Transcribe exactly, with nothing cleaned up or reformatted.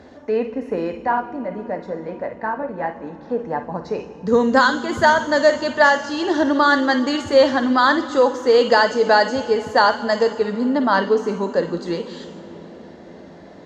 तीर्थ से ताप्ती नदी का जल लेकर कांवड़ यात्री खेतिया पहुंचे। धूमधाम के साथ नगर के प्राचीन हनुमान मंदिर से हनुमान चौक से गाजे बाजे के साथ नगर के विभिन्न मार्गों से होकर गुजरे